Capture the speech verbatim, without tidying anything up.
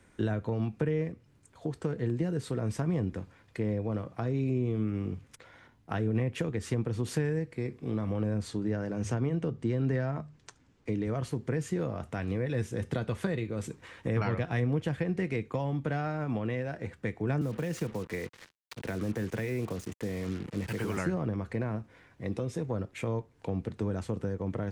La compré justo el día de su lanzamiento, que bueno, hay, hay un hecho que siempre sucede, que una moneda en su día de lanzamiento tiende a elevar su precio hasta niveles estratosféricos, eh, claro. Porque hay mucha gente que compra moneda especulando precio, porque realmente el trading consiste en, en especulaciones más que nada. Entonces, bueno, yo compré, tuve la suerte de comprar